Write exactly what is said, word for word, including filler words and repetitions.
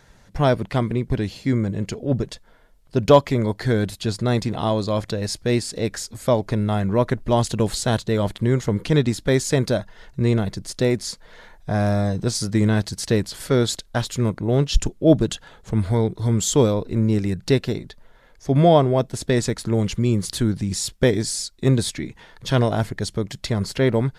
A private company put a human into orbit. The docking occurred just nineteen hours after a SpaceX Falcon nine rocket blasted off Saturday afternoon from Kennedy Space Center in the United States. Uh, this is the United States' first astronaut launch to orbit from home soil in nearly a decade. For more on what the SpaceX launch means to the space industry, Channel Africa spoke to Tiaan Strydom,